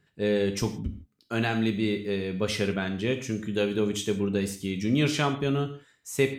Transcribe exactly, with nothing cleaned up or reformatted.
Ee, çok önemli bir e, başarı bence. Çünkü Davidovich de burada eski Junior şampiyonu. Sepp